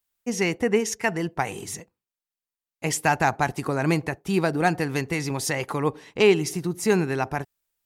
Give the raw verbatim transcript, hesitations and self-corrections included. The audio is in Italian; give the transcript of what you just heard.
tedesca del paese. È stata particolarmente attiva durante il ventesimo secolo e l'istituzione della partita